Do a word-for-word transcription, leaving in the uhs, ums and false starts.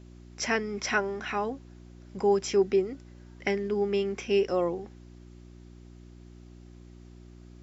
Chan Chang How, Goh Qiu Bin and Lu Ming Teh Earl